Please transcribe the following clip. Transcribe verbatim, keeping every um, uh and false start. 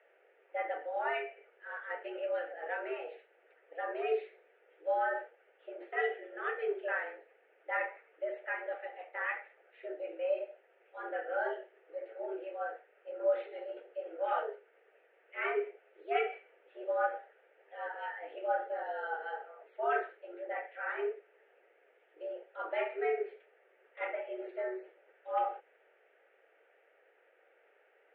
that the boy, uh, I think it was Ramesh, Ramesh was himself not inclined that this kind of an attack should be made on the girl with whom he was emotionally involved. And yet he was, uh, he was uh, forced into that crime. The abetment at the instance of